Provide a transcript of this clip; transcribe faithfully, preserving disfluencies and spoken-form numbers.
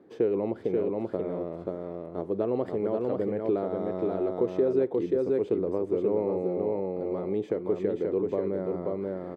לא מכינה, לא מכינה אותך, העבודה לא מכינה אותך באמת לקושי הזה, כי בסופו של דבר זה לא, אני מאמין שהקושי הגדול בא מה...